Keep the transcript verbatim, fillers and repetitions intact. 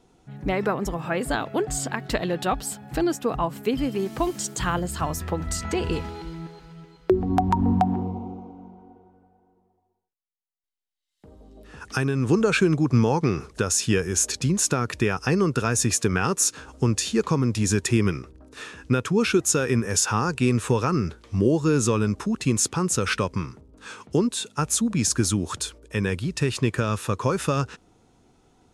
Mehr über unsere Häuser und aktuelle Jobs findest du auf w w w punkt thaleshaus punkt d e. Einen wunderschönen guten Morgen. Das hier ist Dienstag, der einunddreißigste März, und hier kommen diese Themen. Naturschützer in S H gehen voran. Moore sollen Putins Panzer stoppen. Und Azubis gesucht. Energietechniker, Verkäufer.